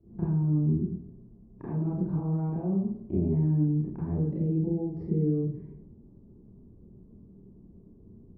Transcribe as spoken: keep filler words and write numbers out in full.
Um, I went out to Colorado and I was able to